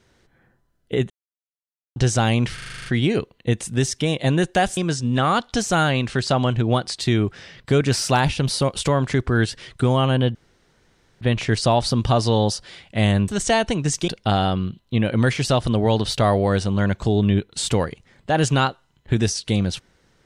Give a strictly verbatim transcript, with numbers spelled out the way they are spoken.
it's designed for you. It's this game, and that that game is not designed for someone who wants to go just slash some so- stormtroopers, go on an adventure, solve some puzzles. And the sad thing, this game, um, you know, immerse yourself in the world of Star Wars and learn a cool new story. That is not who this game is